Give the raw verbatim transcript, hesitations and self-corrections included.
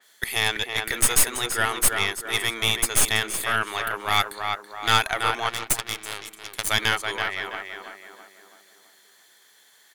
Your hand inconsistently grounds me, leaving me to stand firm like a rock, not ever wanting to be moved, because I know who I am.